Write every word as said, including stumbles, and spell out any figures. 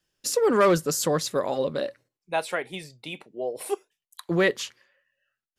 Mister Monroe is the source for all of it. That's right. He's Deep Wolf. Which,